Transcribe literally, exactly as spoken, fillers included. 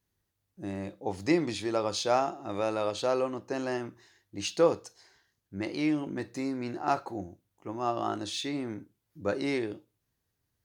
עובדים בשביל הרשע, אבל הרשע לא נותן להם לשתות. מעיר מתים ינעקו, כלומר האנשים בעיר